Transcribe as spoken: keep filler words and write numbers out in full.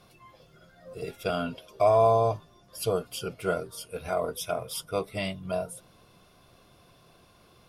They found all sorts of drugs at Howard's house: cocaine, meth.